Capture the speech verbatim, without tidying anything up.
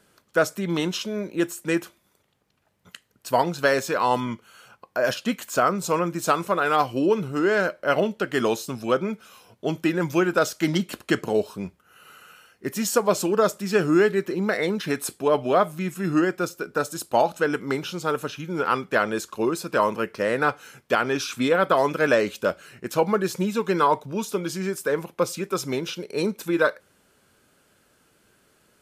dass die Menschen jetzt nicht zwangsweise am erstickt sind, sondern die sind von einer hohen Höhe heruntergelassen worden und denen wurde das Genick gebrochen. Jetzt ist es aber so, dass diese Höhe nicht immer einschätzbar war, wie viel Höhe das, das, das braucht, weil Menschen sind ja verschieden. Der eine ist größer, der andere kleiner, der eine ist schwerer, der andere leichter. Jetzt hat man das nie so genau gewusst und es ist jetzt einfach passiert, dass Menschen entweder